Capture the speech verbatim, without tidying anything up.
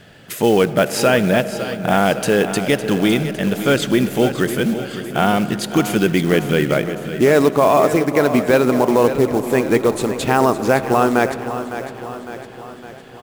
forward. But saying that, uh, to, to get the win, and the first win for Griffin, um, it's good for the Big Red V, mate. Yeah, look, I, I think they're going to be better than what a lot of people think. They've got some talent. Zach Lomax